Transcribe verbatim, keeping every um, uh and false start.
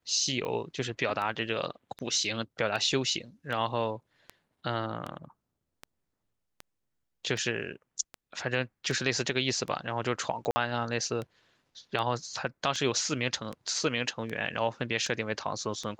西游就是表达这个苦行，表达修行，然后嗯，就是反正就是类似这个意思吧。然后就闯关啊，类似，然后他当时有四名成四名成员，然后分别设定为唐僧、孙悟